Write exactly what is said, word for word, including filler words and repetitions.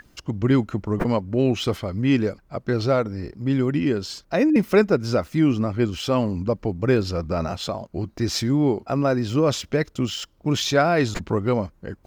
descobriu que o programa Bolsa Família, apesar de melhorias, ainda enfrenta desafios na redução da pobreza da nação. O T C U analisou aspectos cruciais do programa,